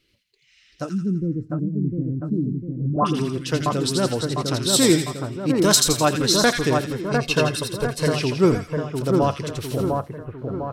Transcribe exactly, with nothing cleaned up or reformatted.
Now, even though the will return to those levels anytime soon, it does provide perspective in terms of the potential room for the market to perform.